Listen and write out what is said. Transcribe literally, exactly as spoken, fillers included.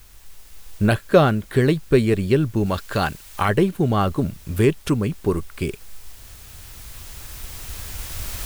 னஃகான் கிளைப்பெயர் இயல்பு மஃகான் அடைவுமாகும் வேற்றுமைப் பொருட்கே.